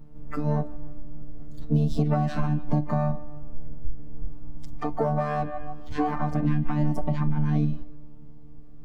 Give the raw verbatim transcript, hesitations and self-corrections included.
ก็มีคิดไว้ค่ะแต่ก็ก็กลัวว่าถ้าออกจากงานไปเราจะไปทำอะไร